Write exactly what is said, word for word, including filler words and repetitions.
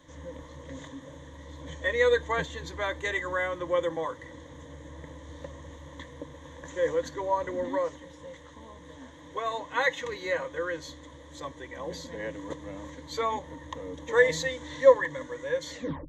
Any other questions about getting around the weather mark? Okay, let's go on to a run. Well, actually, yeah, there is something else. So, Tracy, you'll remember this.